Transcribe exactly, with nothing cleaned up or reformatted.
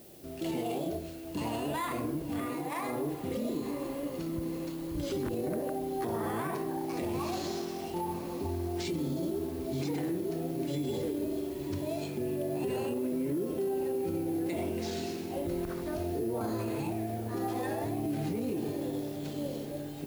K L M N O P Q R S T U V W X Y